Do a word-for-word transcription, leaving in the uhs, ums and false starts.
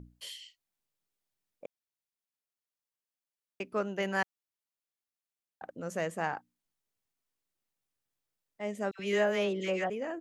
Que condena, no sé, esa, a esa vida de ilegalidad.